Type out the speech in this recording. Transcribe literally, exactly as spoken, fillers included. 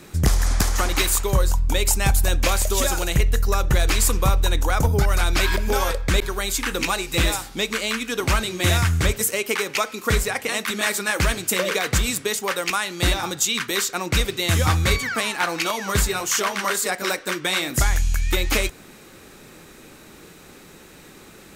Trying to get scores, make snaps, then bust doors. Yeah. And when I hit the club, grab me some bub, then I grab a whore and I make it pour. Make it rain, she do the money dance. Yeah. Make me aim, you do the running man. Yeah. Make this A K get bucking crazy, I can empty mags on that Remington. You got G's, bitch, well they're mine, man. Yeah. I'm a G, bitch, I don't give a damn. Yeah. I'm major pain, I don't know mercy, I don't show mercy, I collect them bands. Bang. Getting cake.